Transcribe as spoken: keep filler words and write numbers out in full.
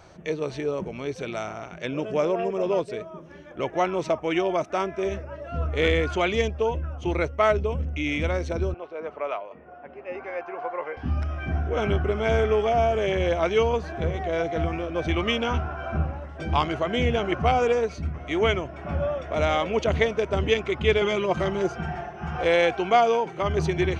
Eso ha sido, como dice, la, el jugador número doce, lo cual nos apoyó bastante, eh, su aliento, su respaldo, y gracias a Dios no se ha defraudado. ¿A quién dedican el triunfo, profe? Bueno, en primer lugar, eh, a Dios, eh, que, que nos ilumina, a mi familia, a mis padres, y bueno, para mucha gente también que quiere verlo a James eh, tumbado, James sin dirigir.